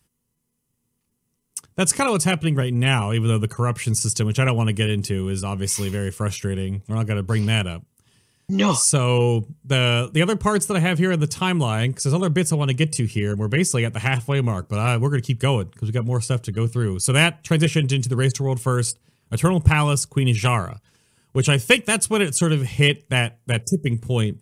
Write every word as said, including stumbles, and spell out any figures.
That's kind of what's happening right now, even though the corruption system, which I don't want to get into, is obviously very frustrating. We're not going to bring that up. No. So the the other parts that I have here in the timeline, because there's other bits I want to get to here, and we're basically at the halfway mark, but I, we're going to keep going because we got more stuff to go through. So that transitioned into the Race to World First, Eternal Palace, Queen Azshara, which I think that's when it sort of hit that that tipping point